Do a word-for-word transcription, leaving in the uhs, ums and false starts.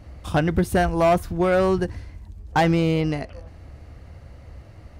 one hundred percent Lost World. I mean,